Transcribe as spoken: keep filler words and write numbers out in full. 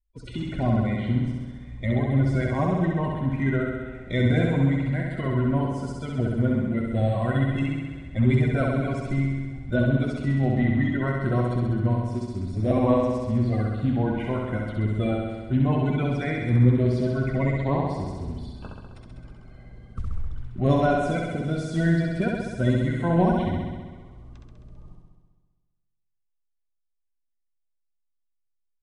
key combinations, and we're going to say on a remote computer, and then when we connect to a remote system with, with uh, R D P, and we hit that Windows key, that Windows key will be redirected off to the remote system. So that allows us to use our keyboard shortcuts with uh, remote Windows eight and Windows Server twenty twelve systems. Well, that's it for this series of tips. Thank you for watching.